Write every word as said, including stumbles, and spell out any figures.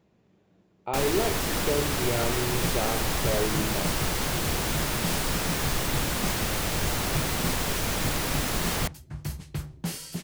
I like Chicken Briyani Dum very much.